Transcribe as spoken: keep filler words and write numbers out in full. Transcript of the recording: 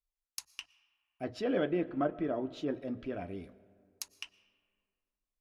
Achiel e adek mar piero auchiel en piero ariyo.